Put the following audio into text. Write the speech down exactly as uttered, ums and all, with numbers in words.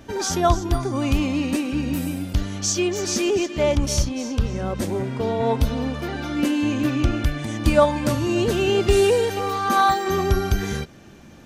相对，心是电心也无光辉，中年美梦。